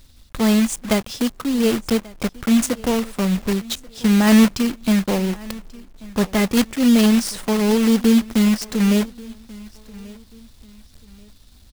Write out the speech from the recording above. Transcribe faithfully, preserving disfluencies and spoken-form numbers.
claims that he created the principle from which humanity evolved, but that it remains for all living things to make